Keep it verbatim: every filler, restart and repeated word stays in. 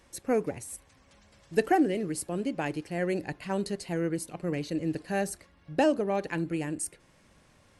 progress. The Kremlin responded by declaring a counter-terrorist operation in the Kursk, Belgorod and Bryansk